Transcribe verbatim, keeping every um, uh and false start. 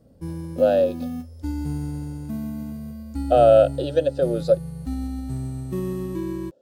Like, uh, even if it was like